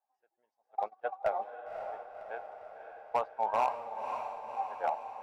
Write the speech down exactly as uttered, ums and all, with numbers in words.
sept mille cent cinquante-quatre avenue trois cent vingt.